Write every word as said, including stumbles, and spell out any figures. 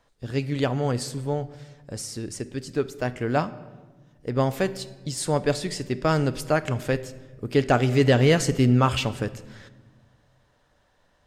régulièrement et souvent euh, ce cette petit obstacle-là, et ben en fait, ils se sont aperçus que c'était pas un obstacle en fait auquel tu arrivais derrière, c'était une marche en fait.